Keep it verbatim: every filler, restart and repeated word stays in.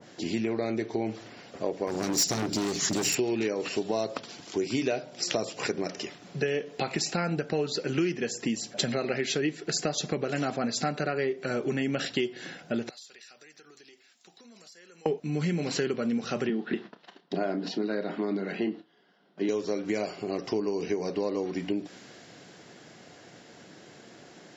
چې هیله وړاندې کوم او په افغانستان کې د سولې او ثبات په هیله ستاسو په خدمت کې د پاکستان د پوز لوی درستیز جنرال راحیل شریف ستاسو په بلنه افغانستان ته راغی اونۍ مخکې له تاسو سره خبرې درلودلې په کومو مسایلو مهمو مسایلو باندې مو خبرې وکړي بسم الله الرحمن الرحیم یو ځل بیا ټولو هیوادوالو اوریدونکو